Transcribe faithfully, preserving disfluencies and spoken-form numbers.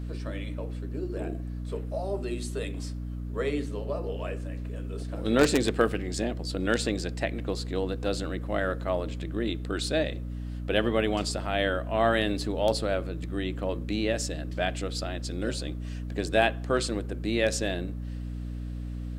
The training helps her do that. So all these things raise the level, I think, in this country. Well, nursing is a perfect example. So nursing is a technical skill that doesn't require a college degree per se, but everybody wants to hire R Ns who also have a degree called B S N, Bachelor of Science in Nursing, because that person with the B S N